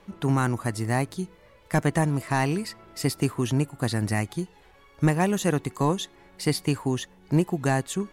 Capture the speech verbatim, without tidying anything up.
του Μάνου Χατζηδάκη, Καπετάν Μιχάλης σε στίχους Νίκου Καζαντζάκη, Μεγάλος Ερωτικός σε στίχους Νίκου Γκάτσου